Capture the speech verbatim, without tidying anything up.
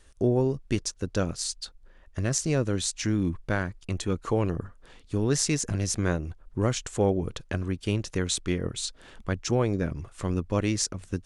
all bit the dust, and as the others drew back into a corner, Ulysses and his men rushed forward and regained their spears by drawing them from the bodies of the